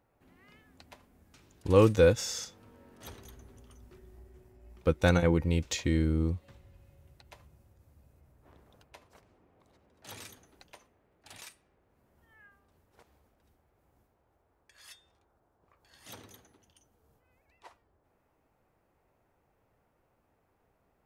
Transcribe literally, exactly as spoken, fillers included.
load this, but then I would need to